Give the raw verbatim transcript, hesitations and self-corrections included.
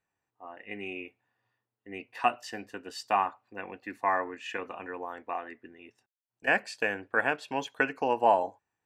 Uh, any any cuts into the stock that went too far would show the underlying body beneath. Next, and perhaps most critical of all,